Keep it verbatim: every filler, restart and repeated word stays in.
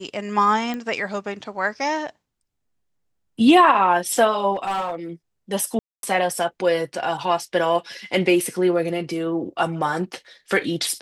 in mind that you're hoping to work at? Yeah, so um the school set us up with a hospital and basically we're gonna do a month for each